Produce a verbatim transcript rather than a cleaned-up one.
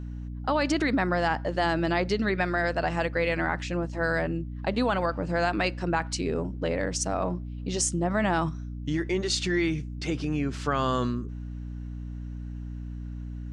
Oh, I did remember that them, and I did remember that I had a great interaction with her, and I do want to work with her. That might come back to you later, so you just never know. Your industry taking you from